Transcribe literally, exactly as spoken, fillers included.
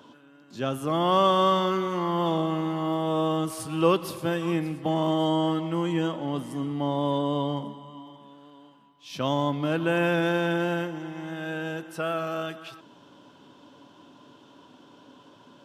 جزاست لطف این بانوی عظما، شامل تک